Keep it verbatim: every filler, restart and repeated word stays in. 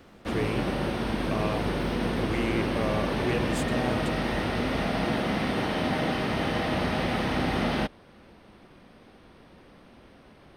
train. Uh, we uh, we understand.